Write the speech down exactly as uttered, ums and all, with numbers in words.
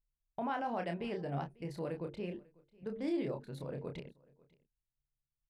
Om alla har den bilden och att det är så det går till, då blir det ju också så det går till.